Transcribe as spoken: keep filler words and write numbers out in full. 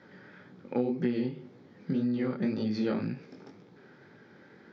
Obey Mimeo and Ezion